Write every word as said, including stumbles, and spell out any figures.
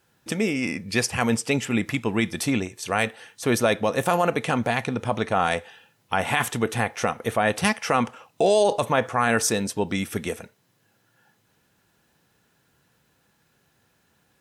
To me, just how instinctually people read the tea leaves, right? So he's like, well, if I want to become back in the public eye, I have to attack Trump. If I attack Trump, all of my prior sins will be forgiven.